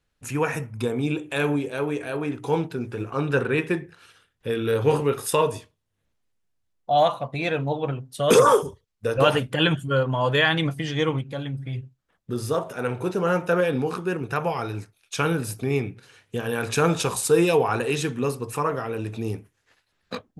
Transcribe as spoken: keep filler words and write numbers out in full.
في واحد جميل قوي قوي قوي، الكونتنت الاندر ريتد، المخبر الاقتصادي. اه خطير المخبر الاقتصادي. ده يقعد تحفه. يتكلم في مواضيع يعني مفيش غيره بيتكلم فيها. بالظبط، انا من كتر ما انا متابع المخبر متابعه على الشانلز اتنين، يعني على الشانل شخصيه وعلى ايجي بلس بتفرج على الاتنين.